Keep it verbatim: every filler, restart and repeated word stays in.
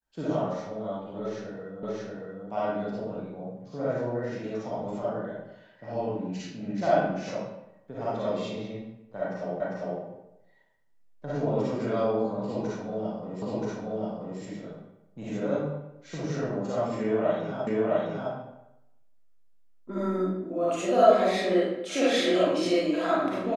最早的时候呢，读的是读的是巴黎的综合理工，出来之后认识一些创作圈的人，然后屡屡战屡胜，对他比较有信心，敢抽敢抽。但是我就觉得我可能做不成功了，我就做不成功了，我就拒绝了。你觉得呢？是不是我这样拒绝有点遗憾？有点遗憾？嗯，我觉得还是确实有一些遗憾，不过